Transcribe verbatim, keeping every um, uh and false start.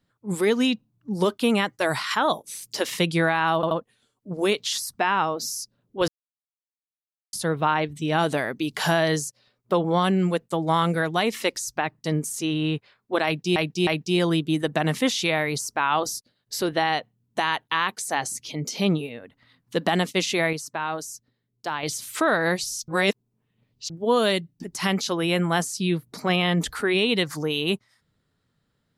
really looking at their health to figure out which spouse was survive the other, because the one with the longer life expectancy would ide- ide- ideally be the beneficiary spouse so that that access continued. The beneficiary spouse dies first, right? Would potentially, unless you've planned creatively,